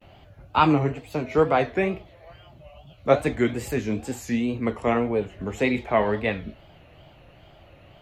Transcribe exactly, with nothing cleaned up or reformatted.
I'm not one hundred percent sure, but I think that's a good decision to see McLaren with Mercedes power again.